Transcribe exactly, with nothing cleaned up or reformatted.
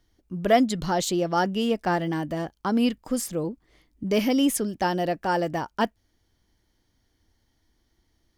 ಬ್ರಜ್ ಭಾಷೆಯ ವಾಗ್ಗೇಯಕಾರನಾದ ಅಮೀರ್ ಖುಸ್ರೋ, ದೆಹಲಿ ಸುಲ್ತಾನರ ಕಾಲದ